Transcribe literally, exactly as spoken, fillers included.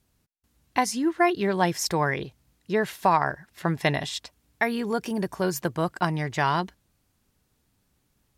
As you write your life story, you're far from finished. Are you looking to close the book on your job?